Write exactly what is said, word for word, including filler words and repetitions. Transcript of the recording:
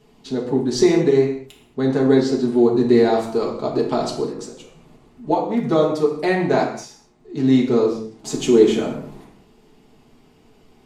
She approved the same day, went and registered to vote the day after, got their passport, et cetera. What we've done to end that illegal situation